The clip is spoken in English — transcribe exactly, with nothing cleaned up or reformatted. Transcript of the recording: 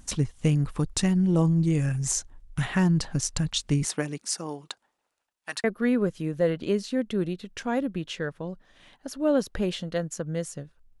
thing for ten long years. A hand has touched these relics old. And I agree with you that it is your duty to try to be cheerful, as well as patient and submissive.